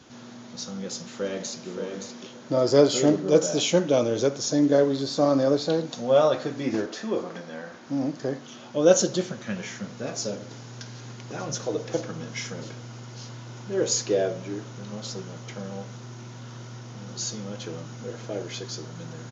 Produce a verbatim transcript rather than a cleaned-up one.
So we got some frags to get frags. No, is that a shrimp? That's bad. The shrimp down there. Is that the same guy we just saw on the other side? Well, it could be. There are two of them in there. Oh, okay. Oh, that's a different kind of shrimp. That's a that one's called a peppermint shrimp. They're a scavenger. They're mostly nocturnal. I don't see much of them. There are five or six of them in there.